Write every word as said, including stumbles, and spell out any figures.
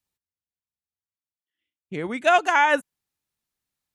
Here we go, guys.